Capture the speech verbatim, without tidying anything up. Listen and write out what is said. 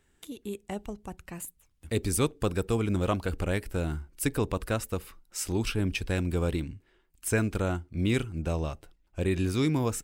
и Apple Podcast. Эпизод подготовлен в рамках проекта «Цикл подкастов «Слушаем, читаем, говорим» Центра «Мир да лад», реализуемого с